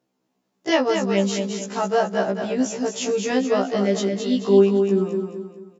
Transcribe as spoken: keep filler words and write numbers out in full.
That was when she discovered the abuse her children were allegedly going through.